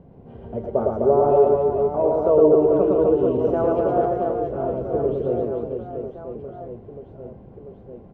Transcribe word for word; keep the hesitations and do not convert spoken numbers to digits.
Xbox Live, also completely soundtrack, uh,